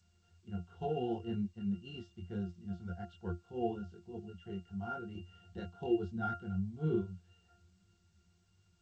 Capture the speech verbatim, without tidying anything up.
you know, coal in, in the East, because, you know, some of the export coal is a globally traded commodity, that coal was not going to move.